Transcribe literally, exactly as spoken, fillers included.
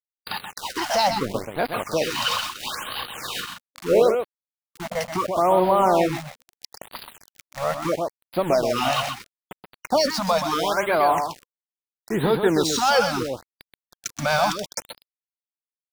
Yep. I cut my own line. Or I cut somebody's line. Had somebody's line, I got off. He's hooked in the side of the mouth.